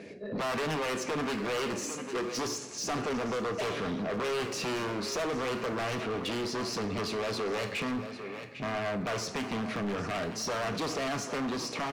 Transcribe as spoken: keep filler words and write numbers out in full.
But anyway, it's going to be great. It's, it's just something a little different, a way to celebrate the life of Jesus and his resurrection uh, by speaking from your heart. So I just asked them, just try